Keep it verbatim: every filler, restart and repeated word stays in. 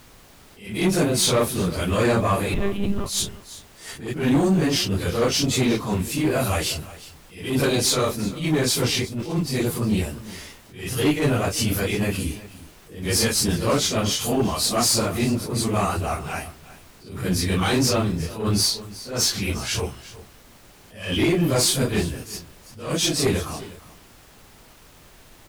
Im Internet surfen und erneuerbare Energie nutzen. Mit Millionen Menschen und der Deutschen Telekom viel erreichen. Im Internet surfen, E-Mails verschicken und telefonieren. Mit regenerativer Energie. Denn wir setzen in Deutschland Strom aus Wasser, Wind und Solaranlagen ein. So können Sie gemeinsam mit uns das Klima schonen. Erleben, was verbindet. Deutsche Telekom.